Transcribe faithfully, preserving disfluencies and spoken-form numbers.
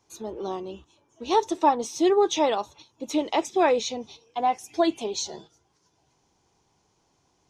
learning, we have to find a suitable trade-off between exploration and exploitation.